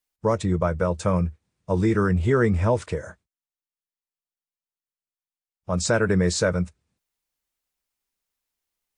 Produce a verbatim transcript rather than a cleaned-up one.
Brought to you by Beltone, a leader in hearing healthcare. On Saturday, May seventh,